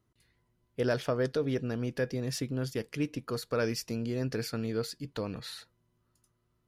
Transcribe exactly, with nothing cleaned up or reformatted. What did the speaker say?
El alfabeto vietnamita tiene signos diacríticos para distinguir entre sonidos y tonos.